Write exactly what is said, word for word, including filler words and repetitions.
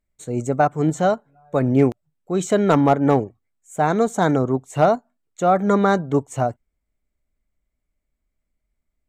सही जवाफ हुन्छ पन्यु। क्वेसन नम्बर नौ, सानो सानो रुख छ चढ्नमा दुख्छ।